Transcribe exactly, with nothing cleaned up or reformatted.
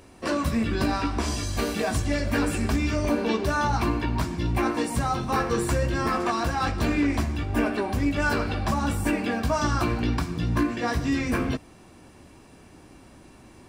διπλά και ασκέταση δύο ποτά. Κάθε Σάββατο σε ένα μπαράκι, για το μήνα πας σινεμά. Κυριακή